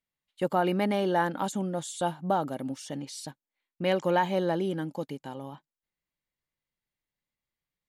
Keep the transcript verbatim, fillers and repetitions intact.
joka oli meneillään asunnossa Bagarmussenissa, melko lähellä Liinan kotitaloa.